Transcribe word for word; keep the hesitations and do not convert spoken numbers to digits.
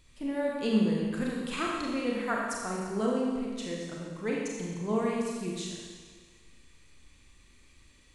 King of England could have captivated hearts by glowing pictures of a great and glorious future.